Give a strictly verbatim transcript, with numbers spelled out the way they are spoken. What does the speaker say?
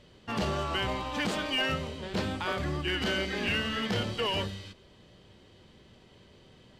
Been kissing you, I'm giving you the door.